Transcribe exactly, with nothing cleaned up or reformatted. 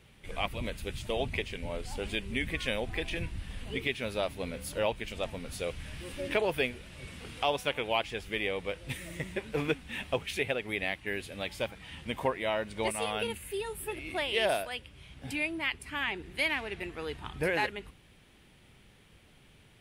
off limits, which the old kitchen was. So there's a new kitchen and old kitchen. New kitchen was off limits, or old kitchen was off limits. So a couple of things. I was not gonna watch this video, but I wish they had like reenactors and like stuff in the courtyards going on. So you can get a feel for the place, yeah. Like during that time. Then I would have been really pumped. That'd have been cool.